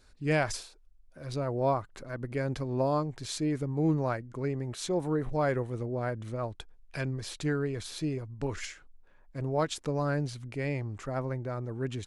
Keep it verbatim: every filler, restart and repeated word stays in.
Yes, as I walked, I began to long to see the moonlight gleaming silvery white over the wide veldt and mysterious sea of bush, and watch the lines of game travelling down the ridges